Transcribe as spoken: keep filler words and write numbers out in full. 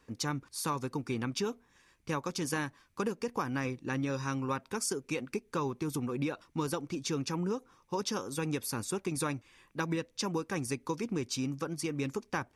phần trăm so với cùng kỳ năm trước. Theo các chuyên gia, có được kết quả này là nhờ hàng loạt các sự kiện kích cầu tiêu dùng nội địa, mở rộng thị trường trong nước, hỗ trợ doanh nghiệp sản xuất kinh doanh. Đặc biệt, trong bối cảnh dịch covid mười chín vẫn diễn biến phức tạp,